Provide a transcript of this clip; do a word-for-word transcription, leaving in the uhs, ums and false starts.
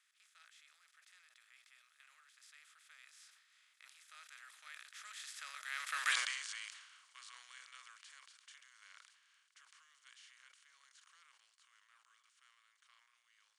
He thought she only pretended to hate him in order to save her face, and he thought that her quite atrocious telegram from Brindisi was only another attempt to do that, to prove that she had feelings credible to a member of the feminine commonweal.